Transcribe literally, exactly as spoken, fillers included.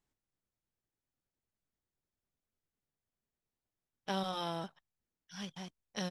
ああ、はいはい。